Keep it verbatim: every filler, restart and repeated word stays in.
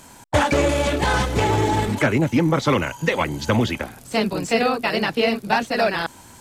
Cadena cien Barcelona. deu anys de música. cent punt zero, Cadena cien Barcelona.